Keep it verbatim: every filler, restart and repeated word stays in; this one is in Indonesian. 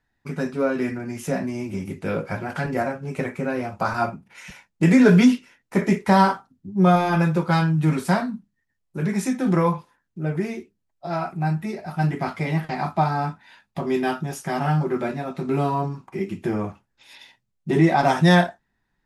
kita jual di Indonesia nih kayak gitu. Karena kan jarang nih kira-kira yang paham. Jadi lebih ketika menentukan jurusan lebih ke situ bro. Lebih eh, nanti akan dipakainya kayak apa, peminatnya sekarang udah banyak atau belum kayak gitu. Jadi arahnya